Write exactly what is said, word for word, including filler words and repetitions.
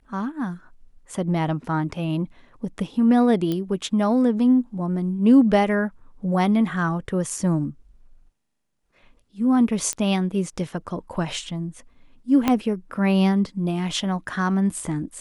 "Ah," said Madame Fontaine, with the humility which no living woman knew better when and how to assume. "You understand these difficult questions. You have your grand national common sense.